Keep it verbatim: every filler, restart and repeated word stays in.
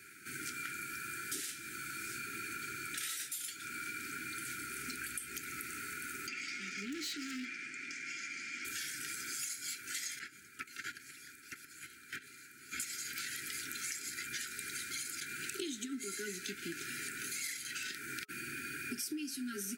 Перемешиваем. И ждем, пока закипит. Вот смесь у нас закипит.